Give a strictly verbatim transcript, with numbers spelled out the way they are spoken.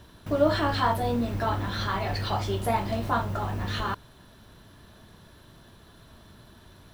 คุณลูกค้าคะใจเย็นๆก่อนนะคะเดี๋ยวขอชี้แจงให้ฟังก่อนนะคะ